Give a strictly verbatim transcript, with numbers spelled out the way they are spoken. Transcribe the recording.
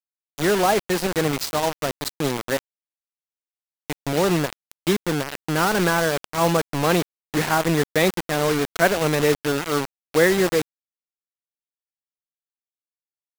Your life isn't going to be solved by just being rich. It's more than that. Deeper than that. It's not a matter of how much money you have in your bank account or what your credit limit is or, or where your vacation